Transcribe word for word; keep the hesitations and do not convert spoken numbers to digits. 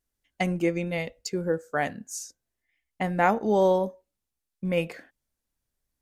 and giving it to her friends. And that will make